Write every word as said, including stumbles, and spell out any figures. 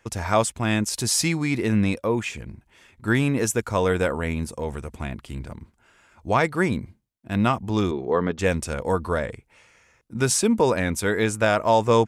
to houseplants to seaweed in the ocean, green is the color that reigns over the plant kingdom. Why green and not blue or magenta or gray? The simple answer is that although